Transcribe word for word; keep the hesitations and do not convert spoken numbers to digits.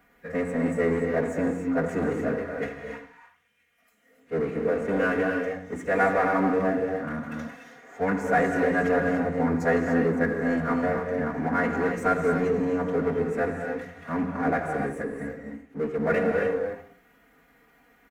Curfew जैसा देखते हैं, ये देखिए कर्फ्यू में आ गया। इसके अलावा हम जो है फ़ॉन्ट साइज़ लेना चाहते हैं तो फ़ॉन्ट साइज़ हम ले सकते हैं। यहाँ पर वहाँ एक साथ दे दिए थे, यहाँ फोटो पिक्सल हम अलग से ले सकते हैं। देखिए बड़े बड़े